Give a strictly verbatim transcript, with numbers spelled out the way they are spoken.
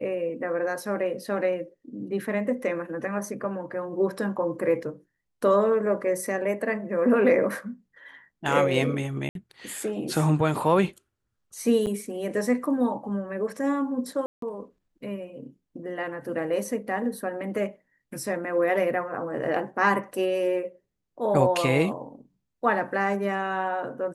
eh, la verdad, sobre, sobre diferentes temas. No tengo así como que un gusto en concreto. Todo lo que sea letras, yo lo leo. Ah, bien, Eh, bien, bien. sí, Eso es un buen hobby. sí, sí. Entonces, como, como me gusta mucho eh, la naturaleza y tal, usualmente, no sé, me voy a leer a- a- al parque Ok. o, o a la playa,